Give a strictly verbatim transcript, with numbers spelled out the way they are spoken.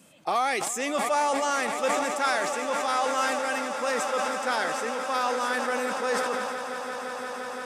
All right, single file line, flipping the tire. Single file line running in place, flipping the tire. Single file line running in place, flipping.